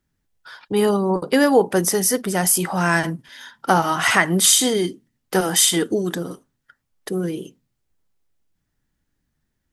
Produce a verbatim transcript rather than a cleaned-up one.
没有，因为我本身是比较喜欢呃韩式的食物的，对。